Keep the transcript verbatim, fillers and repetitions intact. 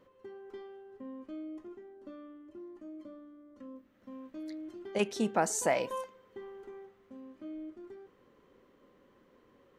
They keep us safe.